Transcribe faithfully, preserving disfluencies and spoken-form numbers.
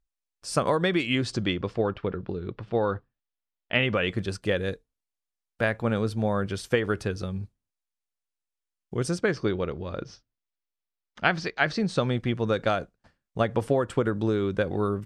Some, or maybe it used to be before Twitter Blue, before anybody could just get it. Back when it was more just favoritism. Which is basically what it was. I've se- I've seen so many people that got, like before Twitter Blue, that were